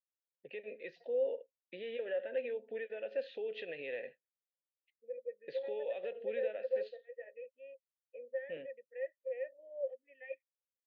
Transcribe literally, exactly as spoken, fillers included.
लेकिन इसको ये ये हो जाता है ना कि वो पूरी तरह से सोच नहीं रहे। बिल्कुल, बिल्कुल, इसको हमें अगर मतलब पूरी तरह से समझ आ गई कि इंसान हम्म जो डिप्रेस्ड है वो अपनी लाइफ